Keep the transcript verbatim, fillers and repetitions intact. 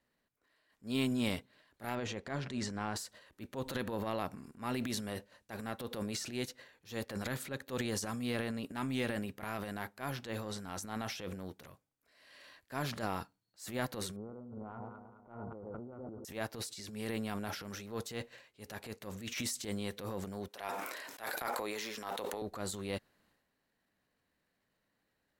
Nie, nie, práve že každý z nás by potreboval, a mali by sme tak na toto myslieť, že ten reflektor je zamierený, namierený práve na každého z nás, na naše vnútro. Každá sviatosť zmierenia, sviatosti zmierenia v našom živote je takéto vyčistenie toho vnútra, tak ako Ježiš na to poukazuje